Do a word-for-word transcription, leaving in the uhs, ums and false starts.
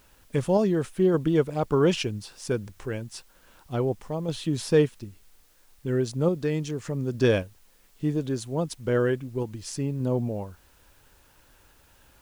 "If all your fear be of apparitions," said the prince, "I will promise you safety. There is no danger from the dead. He that is once buried will be seen no more."